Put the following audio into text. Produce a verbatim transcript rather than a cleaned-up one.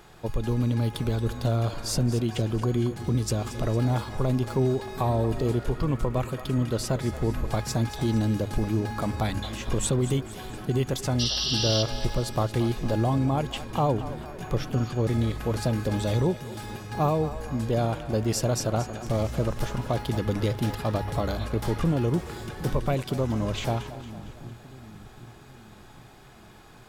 او په دوه نیمه کې بیا درته سندري جادوګري اونیزه خبرونه وړاندې کوو او د ریپورتونو په برخه کې مو د سر ریپورت په پاکستان کې نن د پولیو کمپاین شروع شوی دی. د دې ترڅنګ د پیپلز پارټي د لانګ مارچ او پښتون ژغورنې غورځنګ د مظاهرو او بیا د دې سره سره په خیبر پښتونخوا کې د بلدیاتي انتخابات په اړه ریپورتونه لرو او په پایل کې به منور شاه